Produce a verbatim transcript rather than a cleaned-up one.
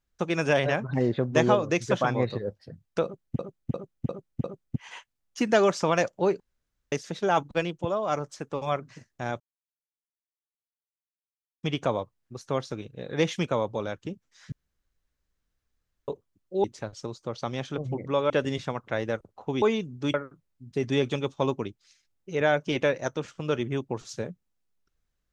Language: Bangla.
তো কিনা যায় না, ভাই এসব বললে দেখাও দেখছো পানি সম্ভবত। এসে যাচ্ছে। তো চিন্তা করছো মানে ওই স্পেশালি আফগানি পোলাও আর হচ্ছে তোমার আহ, মিরি কাবাব, বুঝতে পারছো কি, রেশমি কাবাব বলে আর কি। তো ও ইচ্ছা আছে, বুঝতে পারছো আমি আসলে ফুড ব্লগার জিনিস আমার ট্রাই দেওয়ার খুবই, ওই দুই যে দুই একজনকে ফলো করি, এরা আর কি এটা এত সুন্দর রিভিউ করছে